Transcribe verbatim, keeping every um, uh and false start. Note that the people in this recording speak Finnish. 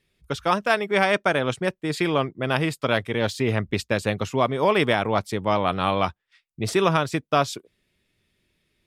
Koska onhan tämä niinku ihan epäreilu, jos miettii silloin, mennään historiankirjoissa siihen pisteeseen, kun Suomi oli vielä Ruotsin vallan alla, niin silloinhan sitten taas